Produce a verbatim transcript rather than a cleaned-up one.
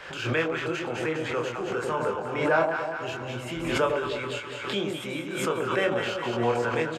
dos membros dos Conselhos de Cooperação da Comunidade nos municípios abrangidos, que incide sobre temas como orçamento